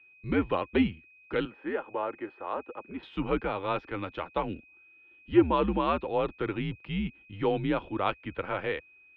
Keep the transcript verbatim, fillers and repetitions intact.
میں واقعی کل سے اخبار کے ساتھ اپنی صبح کا آغاز کرنا چاہتا ہوں۔ یہ معلومات اور ترغیب کی یومیہ خوراک کی طرح ہے۔